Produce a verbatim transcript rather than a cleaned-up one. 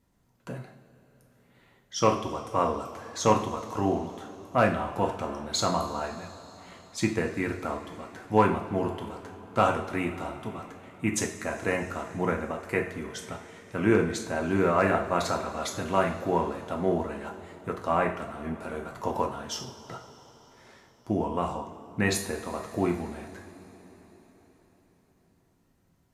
Sortuvat vallat, sortuvat kruunut, aina on kohtalonne samanlainen. Siteet irtautuvat, voimat murtuvat, tahdot riitaantuvat, itsekkäät renkaat murenevat ketjuista ja lyömistään lyö ajan vasara vasten lain kuolleita muureja, jotka aitana ympäröivät kokonaisuutta. Puu on laho, nesteet ovat kuivuneet.